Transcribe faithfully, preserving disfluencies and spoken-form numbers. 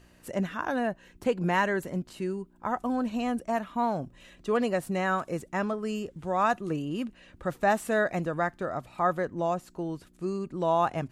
and how to take matters into our own hands at home. Joining us now is Emily Broadleib, professor and director of Harvard Law School's Food Law and